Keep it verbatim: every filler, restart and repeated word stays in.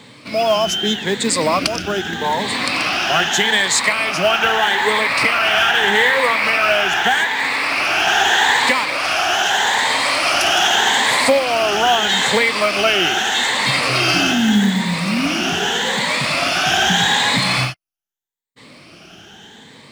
More off-speed pitches, a lot more breaking balls. Martinez skies one to right. Will it carry out of here? Ramirez back. Got it. Four-run Cleveland lead.